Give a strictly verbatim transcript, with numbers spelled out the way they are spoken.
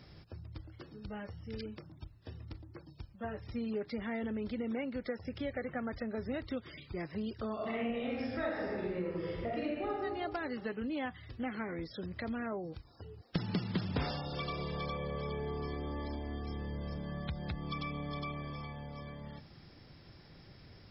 Basi Basi yote hayo na mengine mengi utasikia katika matangazo yetu ya V O A Express leo. Lakini kwanza ni habari za dunia na Harrison Kamau.